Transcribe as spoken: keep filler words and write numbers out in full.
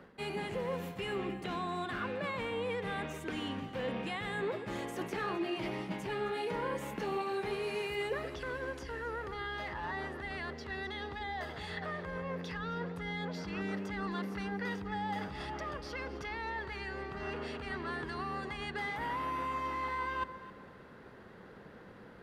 Because if you don't, I may not sleep again. So tell me, tell me your story. I can't turn my eyes, they are turning red. I've been counting sheep till my fingers bled. Don't you dare leave me in my lonely bed.